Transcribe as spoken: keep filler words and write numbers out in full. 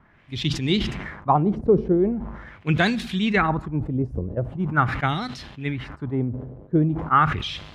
Geschichte nicht, war nicht so schön. Und dann flieht er aber zu den Philistern. Er flieht nach Gath, nämlich zu dem König Achish.